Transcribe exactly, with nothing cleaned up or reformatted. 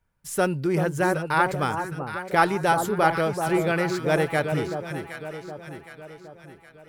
सन् दुई हजार आठमा कालिदासुबाट श्रीगणेश गरेका थिए।